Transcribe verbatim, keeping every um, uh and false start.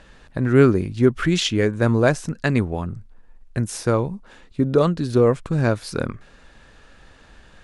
And really, you appreciate them less than anyone, and so you don't deserve to have them.